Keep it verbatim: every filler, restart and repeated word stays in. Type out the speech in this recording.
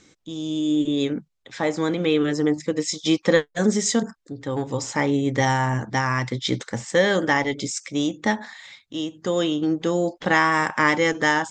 E faz um ano e meio, mais ou menos, que eu decidi transicionar. Então, eu vou sair da, da área de educação, da área de escrita, e tô indo para a área da